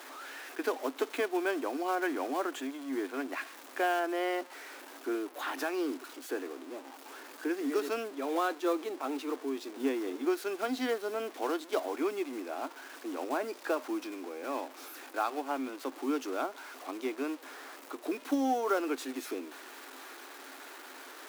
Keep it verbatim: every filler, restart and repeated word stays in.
그래서 어떻게 보면 영화를 영화로 즐기기 위해서는 약간의 그 과장이 있어야 되거든요. 그래서 이것은 영화적인 방식으로 보여지는 예예. 예. 이것은 현실에서는 벌어지기 어려운 일입니다. 영화니까 보여주는 거예요. 라고 하면서 보여줘야 관객은 그 공포라는 걸 즐길 수가 있는 거예요.